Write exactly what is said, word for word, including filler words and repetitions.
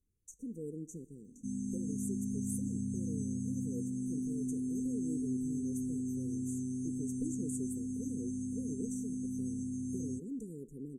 Converting checkout, thirty-six percent better on average compared to other leading commerce platforms. Because businesses that grow, grow with Shopify. Get a one dollar per month